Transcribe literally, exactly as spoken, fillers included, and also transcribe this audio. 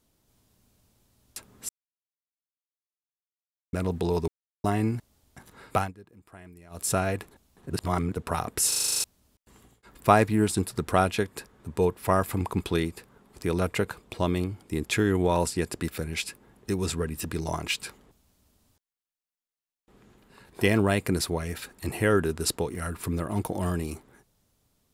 Metal below the line, bonded and primed the outside, and primed the props. Five years into the project, the boat far from complete, with the electric, plumbing, the interior walls yet to be finished, it was ready to be launched. Dan Reich and his wife inherited this boatyard from their Uncle Ernie.